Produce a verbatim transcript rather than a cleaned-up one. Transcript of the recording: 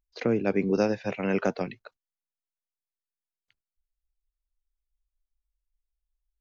Troy l'avinguda de Ferran el Catòlic.